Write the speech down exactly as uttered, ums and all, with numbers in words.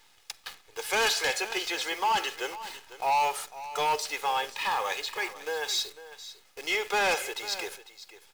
In the first letter, Peter's reminded them of God's divine power, his great mercy, the new birth that he's given.